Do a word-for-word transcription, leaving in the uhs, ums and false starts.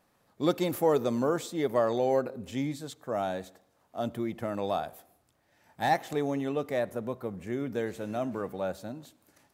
looking for the mercy of our Lord Jesus Christ unto eternal life. Actually, when you look at the book of Jude, there's a number of lessons.